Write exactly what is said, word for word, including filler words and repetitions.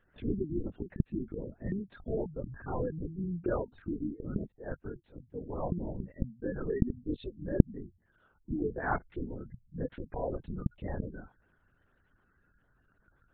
through the beautiful cathedral and told them how it had been built through the earnest efforts of the well-known and venerated Bishop Medley, who was afterward Metropolitan of Canada.